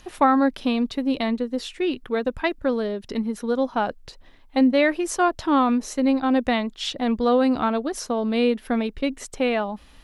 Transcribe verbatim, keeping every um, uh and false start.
The farmer came to the end of the street where the piper lived in his little hut, and there he saw Tom sitting on a bench and blowing on a whistle made from a pig's tail.